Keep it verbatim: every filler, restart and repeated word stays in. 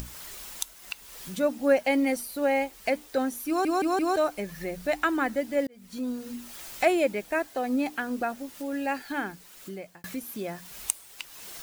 Jogoe ene sue eton siwo to eve ƒe amadede le dzĩi eye ɖeka tɔ nye aŋgba ƒuƒu la hã le afi sia.